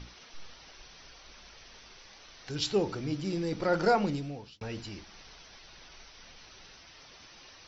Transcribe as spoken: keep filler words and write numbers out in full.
Ты что, комедийные программы не можешь найти?